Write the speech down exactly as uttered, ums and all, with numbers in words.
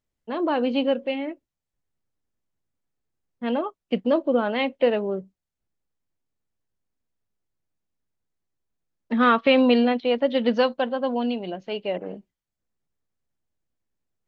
ना भाभी जी घर पे हैं। है ना, कितना पुराना एक्टर है वो। हाँ, फेम मिलना चाहिए था, जो डिजर्व करता था वो नहीं मिला, सही कह रहे हो।